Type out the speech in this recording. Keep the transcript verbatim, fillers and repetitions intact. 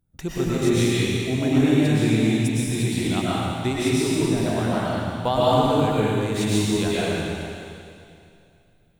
മധ്യപ്രദേശിലെ ഉമരിയ ജില്ലയിൽ സ്ഥിതി ചെയ്യുന്ന ദേശീയോദ്യാനമാണ് ബാന്ധവ്ഗഡ് ദേശീയോദ്യാനം.